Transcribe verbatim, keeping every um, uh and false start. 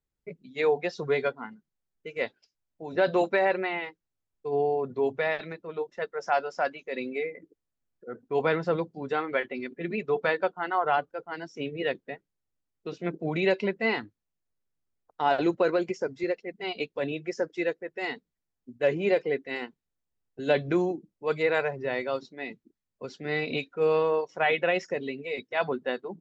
ये हो गया सुबह का खाना। ठीक है, पूजा दोपहर में है, तो दोपहर में तो लोग शायद प्रसाद वसाद ही करेंगे। दोपहर में सब लोग पूजा में बैठेंगे, फिर भी दोपहर का खाना और रात का खाना सेम ही रखते हैं। तो उसमें पूड़ी रख लेते हैं, आलू परवल की सब्जी रख लेते हैं, एक पनीर की सब्जी रख लेते हैं, दही रख लेते हैं, लड्डू वगैरह रह जाएगा उसमें। उसमें एक फ्राइड राइस कर लेंगे, क्या बोलता है तू?